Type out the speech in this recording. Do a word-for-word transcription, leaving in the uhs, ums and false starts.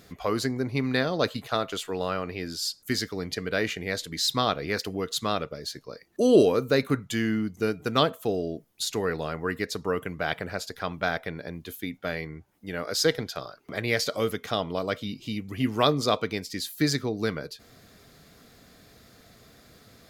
imposing than him now. Like, he can't just rely on his physical intimidation. He has to be smarter. He has to work smarter, basically. Or they could do the, the Nightfall storyline where he gets a broken back and has to come back and, and defeat Bane, you know, a second time. And he has to overcome, like, like he, he, he runs up against his physical limit.